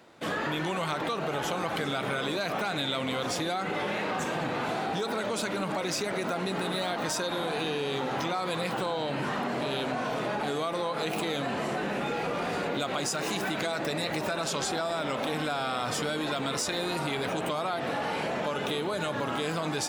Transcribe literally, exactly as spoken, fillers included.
Ninguno es actor, pero son los que en la realidad están en la universidad. Y otra cosa que nos parecía que también tenía que ser eh, clave en esto, eh, Eduardo, es que la paisajística tenía que estar asociada a lo que es la ciudad de Villa Mercedes y de Justo Arac, porque bueno, porque es donde se